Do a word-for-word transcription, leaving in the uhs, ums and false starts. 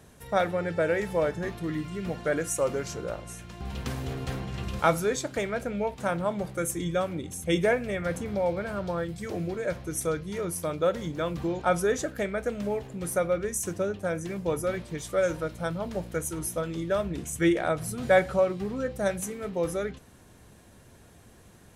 پروانه برای واحدهای تولیدی مختلف صادر شده است. افزایش قیمت مرغ تنها مختص ایلام نیست. حیدر نعمتی معاون هماهنگی امور اقتصادی استاندار ایلام گفت افزایش قیمت مرغ مسبب ستاد تنظیم بازار کشور است و تنها مختص استان ایلام نیست. وی افزود در کارگروه تنظیم بازار